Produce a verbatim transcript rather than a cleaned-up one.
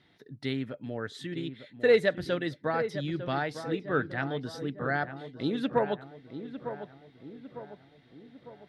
Dave Morisuti. Today's episode is brought to you by Sleeper. Download the Sleeper app and use the promo. Use the promo. Use the promo. Use the promo.